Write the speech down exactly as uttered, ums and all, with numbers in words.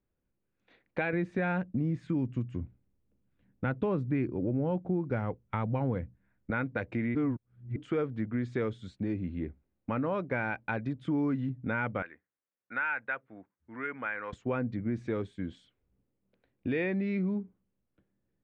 karịsịa n'isi ụtụtụ. Na Tọzdee, okpomọkụ ga-agbanwe na ntakịrị ruo twelve degrees Celsius n'ehihie, mana ọ ga-adịtụ oyi n'abalị na-adapụ ruo minus one degree Celsius. Lee n'ihu